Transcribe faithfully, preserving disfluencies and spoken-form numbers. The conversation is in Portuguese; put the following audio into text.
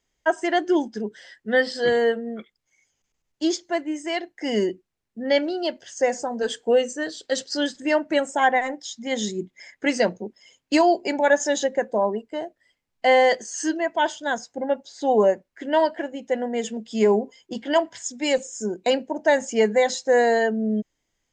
a ser adúltero, mas uh, isto para dizer que, na minha percepção das coisas, as pessoas deviam pensar antes de agir. Por exemplo, eu, embora seja católica, uh, se me apaixonasse por uma pessoa que não acredita no mesmo que eu e que não percebesse a importância desta...